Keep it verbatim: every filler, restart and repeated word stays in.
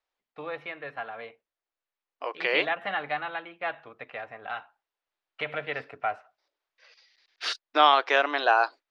tú desciendes a la B. Ok. Y si el Arsenal gana la liga, tú te quedas en la A. ¿Qué prefieres que pase? No, quedarme en la A.